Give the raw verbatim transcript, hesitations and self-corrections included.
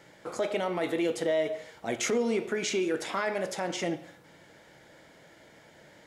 for clicking on my video today. I truly appreciate your time and attention.